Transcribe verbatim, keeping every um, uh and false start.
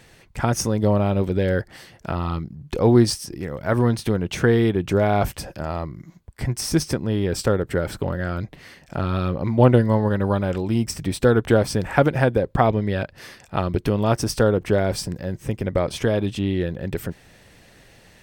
constantly going on over there. Um, always, you know, everyone's doing a trade, a draft, um, consistently a startup drafts going on. Um, I'm wondering when we're going to run out of leagues to do startup drafts in. Haven't had that problem yet, um, but doing lots of startup drafts and, and thinking about strategy and, and different